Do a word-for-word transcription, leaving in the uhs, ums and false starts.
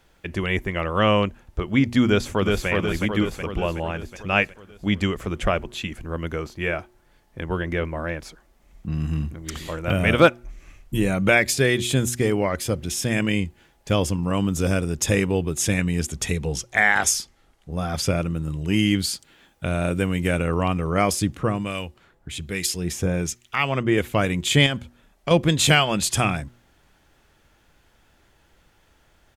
do anything on our own, but we do this for this family. We do it for the bloodline. Tonight, we do it for the tribal chief. And Roman goes, yeah, and we're going to give him our answer. Mm-hmm. And we learned that uh, main event. Yeah, backstage, Shinsuke walks up to Sammy, tells him Roman's ahead of the table, but Sammy is the table's ass, laughs at him, and then leaves. Uh, then we got a Ronda Rousey promo where she basically says, I want to be a fighting champ. Open challenge time.